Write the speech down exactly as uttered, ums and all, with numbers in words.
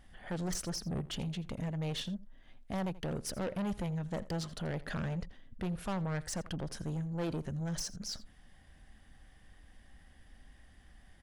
her listless mood changing to animation, anecdotes, or anything of that desultory kind being far more acceptable to the young lady than lessons.